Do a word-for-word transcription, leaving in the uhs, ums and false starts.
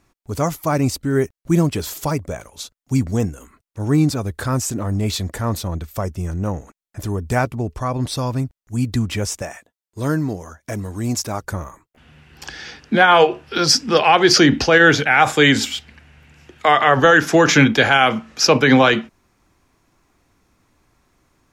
With our fighting spirit, we don't just fight battles, we win them. Marines are the constant our nation counts on to fight the unknown. And through adaptable problem solving, we do just that. Learn more at marines dot com. Now, obviously, players, athletes are, are very fortunate to have something like